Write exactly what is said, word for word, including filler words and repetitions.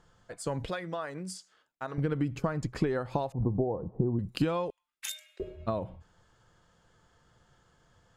Right, so I'm playing mines, and I'm going to be trying to clear half of the board. Here we go. Oh.